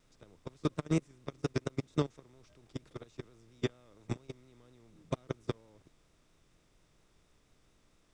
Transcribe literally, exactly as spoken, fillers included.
systemu. Po prostu taniec jest bardzo dynamiczną formą sztuki, która się rozwija w moim mniemaniu bardzo